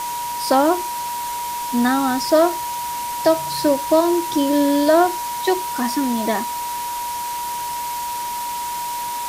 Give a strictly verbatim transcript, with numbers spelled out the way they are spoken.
So 나와서 떡수건 길러 쭉 갔습니다.